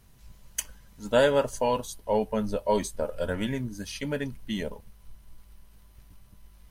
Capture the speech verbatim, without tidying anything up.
The diver forced open the oyster, revealing the shimmering pearl.